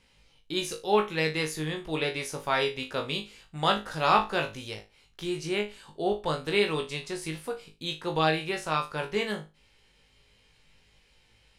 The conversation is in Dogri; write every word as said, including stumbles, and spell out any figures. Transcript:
इस होटलै दे स्विमिंग पूलै दी सफाई दी कमी मन खराब करदी ऐ की जे ओह् पंदरें रोजें च सिर्फ इक बारी गै साफ करदे न।